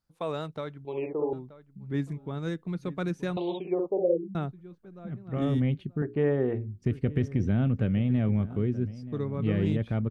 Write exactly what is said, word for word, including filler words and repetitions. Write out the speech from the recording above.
falando tal de boleto de vez em quando, aí começou a aparecer anúncio de hospedagem. É, provavelmente porque você fica pesquisando também, né, alguma coisa, e aí acaba